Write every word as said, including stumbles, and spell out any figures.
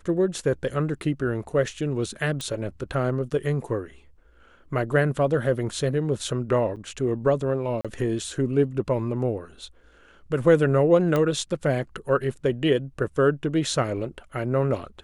afterwards that the underkeeper in question was absent at the time of the inquiry, my grandfather having sent him with some dogs to a brother-in-law of his who lived upon the moors. But whether no one noticed the fact, or if they did, preferred to be silent, I know not.